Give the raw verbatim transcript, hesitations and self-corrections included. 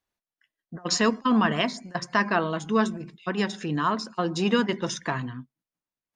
Del seu palmarès destaquen les dues victòries finals al Giro de Toscana.